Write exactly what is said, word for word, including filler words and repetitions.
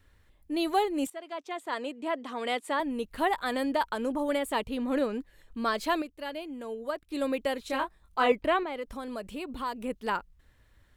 निव्वळ निसर्गाच्या सानिध्यात धावण्याचा निखळ आनंद अनुभवण्यासाठी म्हणून माझ्या मित्राने नव्वद किलोमीटरच्या अल्ट्रा मॅरेथॉनमध्ये भाग घेतला.